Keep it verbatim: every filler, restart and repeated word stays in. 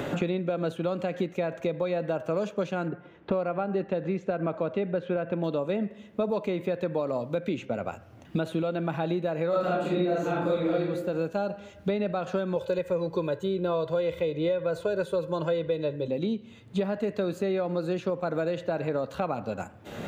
چنین به مسئولان تاکید کرد که باید در تلاش باشند تا روند تدریس در مکاتب به صورت مداوم و با کیفیت بالا به پیش برود. مسئولان محلی در هرات همچنین از همکاری‌های گسترده‌تر بین بخش‌های مختلف حکومتی، نهادهای خیریه و سایر سازمان‌های بین‌المللی جهت توسعه آموزش و پرورش در هرات خبر دادند.